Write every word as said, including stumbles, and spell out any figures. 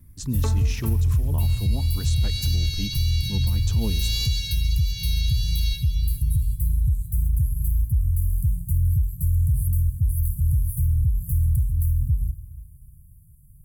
Business is sure to fall off, and what respectable people will buy toys?